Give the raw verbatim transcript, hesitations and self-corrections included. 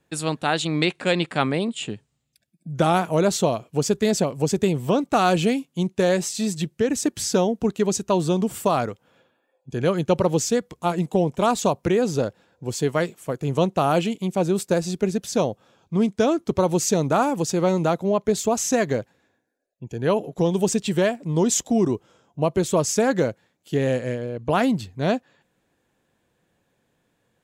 desvantagem mecanicamente? Dá, olha só, você tem assim, ó, você tem vantagem em testes de percepção porque você está usando o faro, entendeu? Então, para você encontrar a sua presa, você vai, tem vantagem em fazer os testes de percepção. No entanto, para você andar, você vai andar com uma pessoa cega, entendeu? Quando você estiver no escuro. Uma pessoa cega, que é, é blind, né?